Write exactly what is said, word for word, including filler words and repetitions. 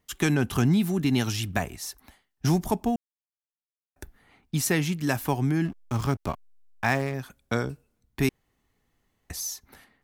que notre niveau d'énergie baisse. Je vous propose, il s'agit de la formule repas. R E P S.